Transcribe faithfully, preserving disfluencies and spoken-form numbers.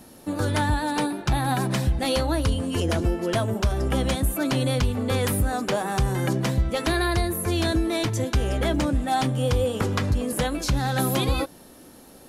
naye wayingira mu bulamu bwange byensonyiire binneesamba njagala n'ensi yonna etegeere munnange nti nze mukyala wo